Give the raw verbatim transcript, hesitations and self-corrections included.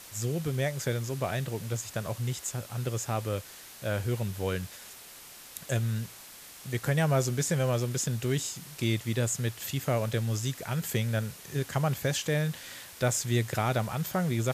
so bemerkenswert und so beeindruckend, dass ich dann auch nichts anderes habe äh, hören wollen. Ähm, wir können ja mal so ein bisschen, wenn man so ein bisschen durchgeht, wie das mit FIFA und der Musik anfing, dann kann man feststellen, dass wir gerade am Anfang, wie gesagt,